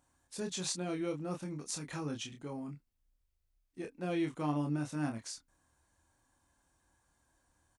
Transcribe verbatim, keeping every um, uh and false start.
Said just now you have nothing but psychology to go on. Yet now you've gone on methanics.